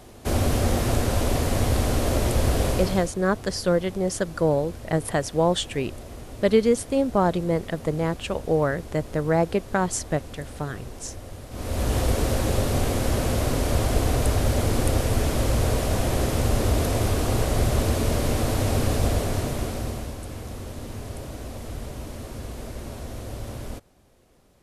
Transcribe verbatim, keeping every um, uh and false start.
It has not the sordidness of gold, as has Wall Street, but it is the embodiment of the natural ore that the ragged prospector finds.